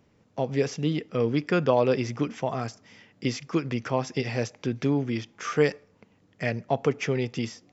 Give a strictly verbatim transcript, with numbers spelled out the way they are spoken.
Obviously, a weaker dollar is good for us. It's good because it has to do with trade and opportunities.